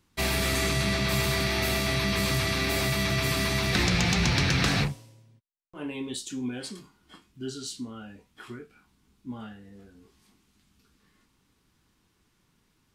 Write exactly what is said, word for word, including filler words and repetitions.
My name is Tue Madsen. This is my crib, my uh,